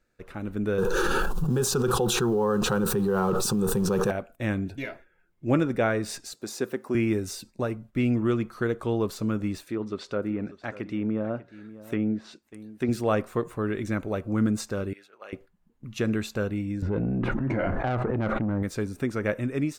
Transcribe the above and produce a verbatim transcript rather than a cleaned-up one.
like kind of in the midst of the culture war and trying to figure out some of the things like that. And yeah. One of the guys specifically is like being really critical of some of these fields of study and academia, academia things, things, things like, for for example, like women's studies or like gender studies and, okay. Af- and African American studies and things like that. And, and he's